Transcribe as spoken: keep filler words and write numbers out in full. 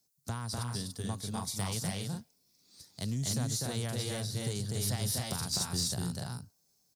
basispunten maximaal stijgen. En nu staat de twee jaar tegen de vijftig basispunten aan.